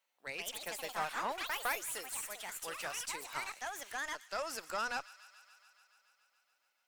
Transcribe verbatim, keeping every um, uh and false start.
rates because they thought home prices were just too high. Those have gone up. Those have gone up